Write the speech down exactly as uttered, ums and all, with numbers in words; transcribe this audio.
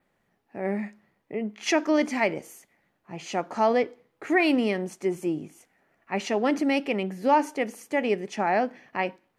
Er, chocolatitis. I shall call it Cranium's disease. I shall want to make an exhaustive study of the child. I